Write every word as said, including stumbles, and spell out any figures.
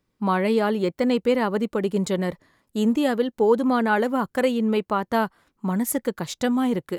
மழையால் எத்தனை பேர் அவதிப்படுகின்றனர். இந்தியாவில் போதுமான அளவு அக்கறையின்மை பாத்தா மனசுக்கு கஷ்டமா இருக்கு.